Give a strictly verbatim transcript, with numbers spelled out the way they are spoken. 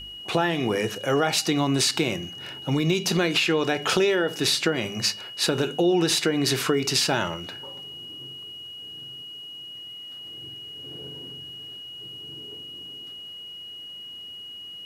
playing with are resting on the skin, and we need to make sure they're clear of the strings so that all the strings are free to sound.